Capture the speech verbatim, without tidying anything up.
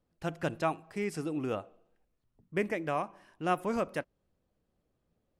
thật cẩn trọng khi sử dụng lửa. Bên cạnh đó là phối hợp chặt